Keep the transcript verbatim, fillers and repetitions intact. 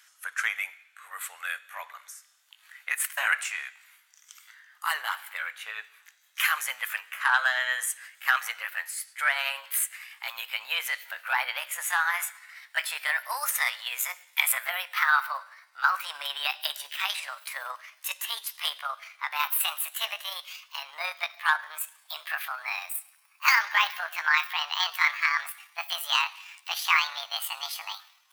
for treating peripheral nerve problems. It's TheraTube. I love TheraTube. Comes in different colours, comes in different strengths, and you can use it for graded exercise, but you can also use it as a very powerful multimedia educational tool to teach people about sensitivity and movement problems in peripheral nerves. And I'm grateful to my friend Anton Harms, the physio, for showing me this initially.